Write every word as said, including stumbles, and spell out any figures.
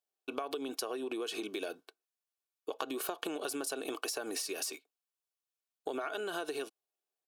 البعض من تغير وجه البلاد، وقد يفاقم أزمة الانقسام السياسي. ومع أن هذه